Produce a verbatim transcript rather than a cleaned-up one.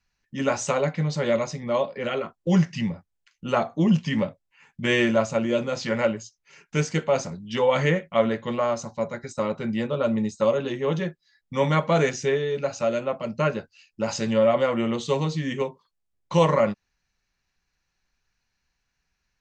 y la sala que nos habían asignado era la última, la última de las salidas nacionales. Entonces, ¿qué pasa? Yo bajé, hablé con la azafata que estaba atendiendo, la administradora, y le dije, oye, no me aparece la sala en la pantalla. La señora me abrió los ojos y dijo, corran.